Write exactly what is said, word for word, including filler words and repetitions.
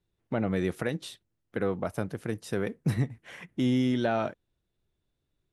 Bueno, medio French, pero bastante French se ve. Y la,